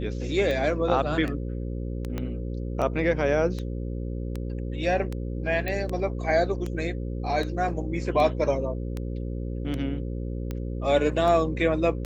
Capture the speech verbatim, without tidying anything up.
Yes सही है यार, बहुत आप भी आसान है। आपने क्या खाया आज? यार मैंने मतलब खाया तो कुछ नहीं, आज ना मम्मी से बात कर रहा था हम्म और ना उनके मतलब